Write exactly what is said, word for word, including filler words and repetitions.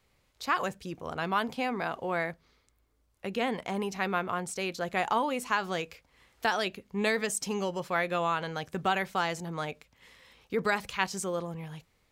chat with people and I'm on camera, or again, anytime I'm on stage, like I always have like that like nervous tingle before I go on and like the butterflies, and I'm like, your breath catches a little and you're like,